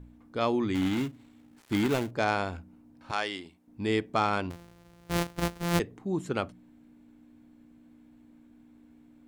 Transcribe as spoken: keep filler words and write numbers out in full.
เกาหลีศรีลังกาไทยเนปาลเป็นผู้สนับ